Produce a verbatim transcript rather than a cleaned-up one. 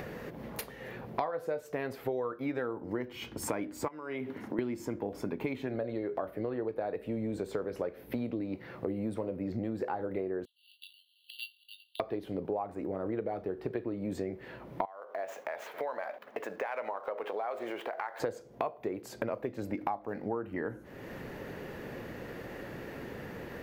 R S S stands for either Rich Site Summary, really simple syndication. Many of you are familiar with that. If you use a service like Feedly or you use one of these news aggregators, updates from the blogs that you want to read about, they're typically using R S S format. It's a data markup which allows users to access updates, and updates is the operant word here,